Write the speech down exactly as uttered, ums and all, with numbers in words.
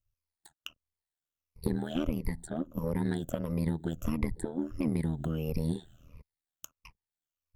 ĩmwe harĩ ithatũ ũgũra maita na mĩrongo ĩtandatũ nĩ mĩrongo ĩrĩ.